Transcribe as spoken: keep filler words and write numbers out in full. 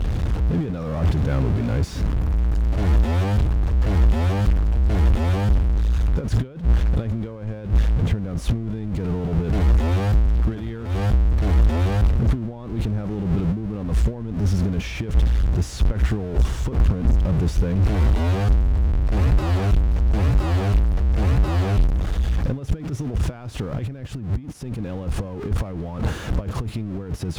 Maybe another octave down would be nice. That's good. And I can go ahead and turn down smoothing, get it a little bit grittier. If we want, we can have a little bit of movement on the formant. This is going to shift the spectral footprint of this thing. And let's make this a little faster. I can actually beat sync an L F O if I want by clicking where it says